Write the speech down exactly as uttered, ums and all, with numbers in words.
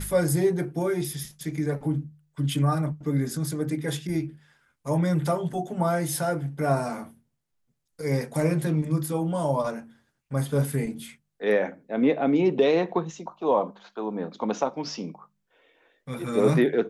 fazer depois, se você quiser con- continuar na progressão, você vai ter que, acho que, aumentar um pouco mais, sabe? Para quarenta minutos a uma hora mais para frente. É, a minha, a minha ideia é correr cinco quilômetros, pelo menos, começar com cinco. Então, eu, Aham. tenho- eu,